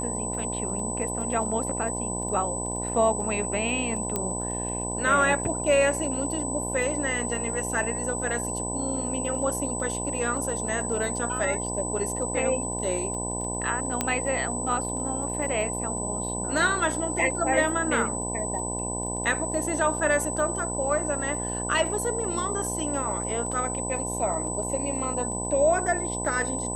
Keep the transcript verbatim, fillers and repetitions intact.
infantil. Em questão de almoço, você fala assim, igual, se for algum evento... Não, é, é porque, assim, muitos buffets, né, de aniversário, eles oferecem, tipo, um mini almocinho para as crianças, né, durante a ah, festa. Por isso que eu perguntei. Ah, não, mas é, o nosso não oferece almoço, não. Não, mas não tem é problema, não. É porque você já oferece tanta coisa, né? Aí você me manda assim, ó, eu tava aqui pensando, você me manda toda a listagem de